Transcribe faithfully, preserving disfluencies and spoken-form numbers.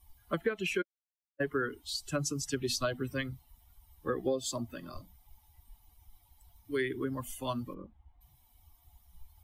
I forgot to show you the sniper, ten sensitivity sniper thing, where it was something uh, way, way more fun, but... Uh,